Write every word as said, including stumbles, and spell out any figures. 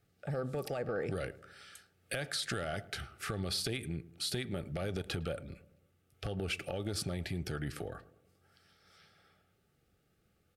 her book library. Right. Extract from a state- statement by the Tibetan, published August nineteen thirty-four.